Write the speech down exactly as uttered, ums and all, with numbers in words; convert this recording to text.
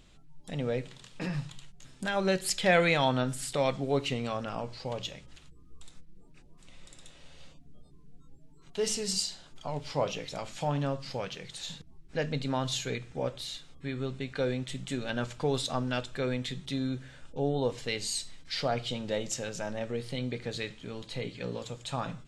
Anyway, now let's carry on and start working on our project. This is our project, our final project. Let me demonstrate what we will be going to do. And of course, I'm not going to do all of this tracking data and everything because it will take a lot of time.